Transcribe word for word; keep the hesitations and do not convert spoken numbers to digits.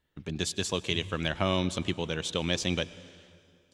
been dis dislocated from their homes, some people that are still missing, but